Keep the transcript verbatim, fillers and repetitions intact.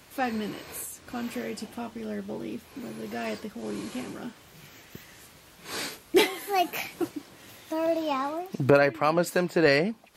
five minutes, contrary to popular belief by the guy at the holding camera. It's like thirty hours. But I promised them today